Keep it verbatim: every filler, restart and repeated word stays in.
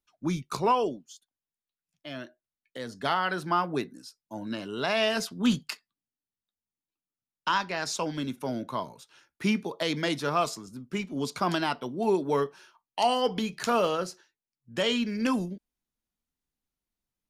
We closed. And as God is my witness, on that last week, I got so many phone calls. People, hey, Major Hustlers, the people was coming out the woodwork all because they knew